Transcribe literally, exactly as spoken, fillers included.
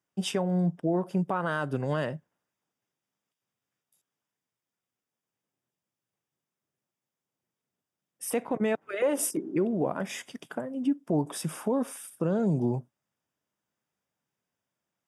É um porco empanado, não é? Você comeu esse? Eu acho que é carne de porco. Se for frango.